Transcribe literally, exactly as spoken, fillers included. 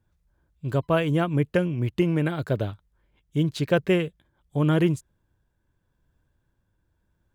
ᱜᱟᱯᱟ ᱤᱧᱟᱜ ᱢᱤᱫᱴᱟᱝ ᱢᱤᱴᱤᱝ ᱢᱮᱱᱟᱜ ᱟᱠᱟᱫᱟ, ᱤᱧ ᱪᱤᱠᱟᱹᱛᱮ ᱚᱱᱟᱨᱮᱧ